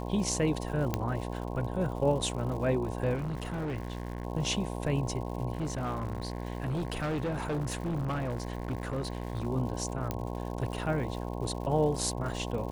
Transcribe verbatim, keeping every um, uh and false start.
He saved her life when her horse ran away with her in a carriage. Then she fainted in his arms, and he carried her home three miles because, you understand, the carriage was all smashed up.